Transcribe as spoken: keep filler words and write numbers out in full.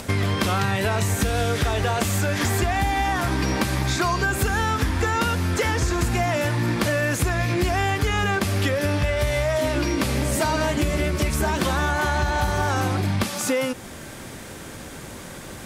爱他深，爱他深陷，说的深的结束间，是年年的可怜，伤害你的的伤害。